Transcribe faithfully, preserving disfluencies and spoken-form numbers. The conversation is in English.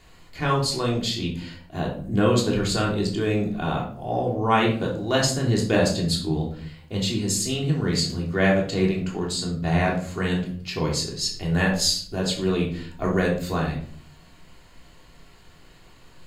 counseling. She uh, knows that her son is doing uh, all right, but less than his best in school. And she has seen him recently gravitating towards some bad friend choices. And that's, that's really a red flag.